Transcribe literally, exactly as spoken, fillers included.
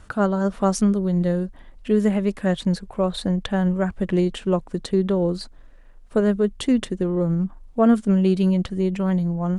Carlyle fastened the window, drew the heavy curtains across, and turned rapidly to lock the two doors, for there were two to the room, one of them leading into the adjoining one.